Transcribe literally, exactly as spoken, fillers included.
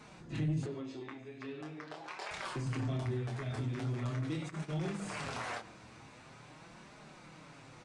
Thank you so much, ladies and gentlemen. This is the fun way of clapping a little loud. Make some noise.